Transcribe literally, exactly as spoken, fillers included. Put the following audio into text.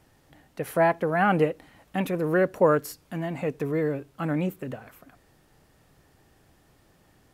diffract around it, enter the rear ports, and then hit the rear underneath the diaphragm.